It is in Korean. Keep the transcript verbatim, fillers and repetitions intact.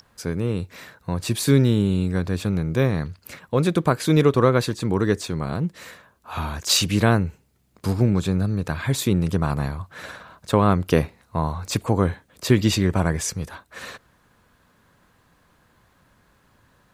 이 어, 집순이가 되셨는데 언제 또 박순이로 돌아가실지 모르겠지만 아, 집이란 무궁무진합니다. 할 수 있는 게 많아요. 저와 함께 어, 집콕을 즐기시길 바라겠습니다.